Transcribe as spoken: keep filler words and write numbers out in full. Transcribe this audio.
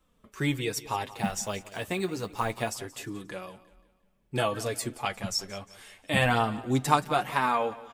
previous podcast, like I think it was a podcast or two ago. No, it was like two podcasts ago. And um, we talked about how